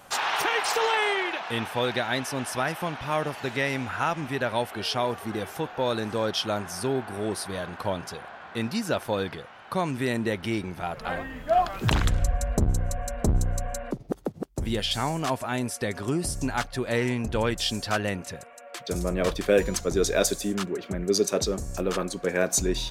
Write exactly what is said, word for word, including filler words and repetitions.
takes the lead. In Folge eins und zwei von Part of the Game haben wir darauf geschaut, wie der Football in Deutschland so groß werden konnte. In dieser Folge kommen wir in der Gegenwart an. Wir schauen auf eins der größten aktuellen deutschen Talente. Dann waren ja auch die Falcons quasi das erste Team, wo ich meinen Visit hatte. Alle waren super herzlich.